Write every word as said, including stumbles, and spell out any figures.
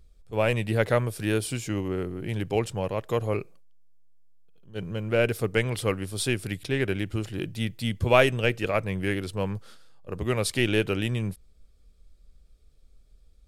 på vej ind i de her kampe, fordi jeg synes jo øh, egentlig Baltimore er et ret godt hold. Men, men hvad er det for et Bengals-hold, vi får se, for de klikker det lige pludselig. De, de er på vej i den rigtige retning, virker det som om, og der begynder at ske lidt, og linjen